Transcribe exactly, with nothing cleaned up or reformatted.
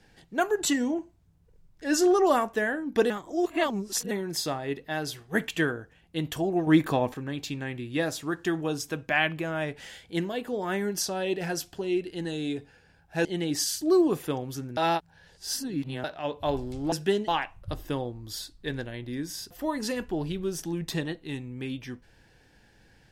Number two is a little out there, but it will count there inside as Richter in Total Recall from nineteen ninety. Yes, Richter was the bad guy, and Michael Ironside has played in a has in a slew of films in the uh, a, a has been a lot of films in the nineties. For example, he was Lieutenant in Major.